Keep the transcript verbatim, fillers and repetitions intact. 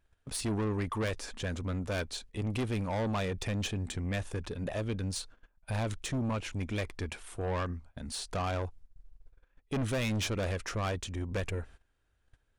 You will regret, gentlemen, that in giving all my attention to method and evidence, I have too much neglected form and style. In vain should I have tried to do better.